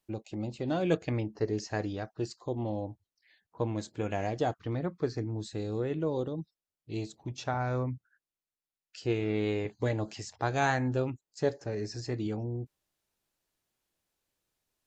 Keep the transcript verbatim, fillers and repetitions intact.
lo que he mencionado y lo que me interesaría pues como, como explorar allá. Primero pues el Museo del Oro. He escuchado que, bueno, que es pagando, ¿cierto? Eso sería un,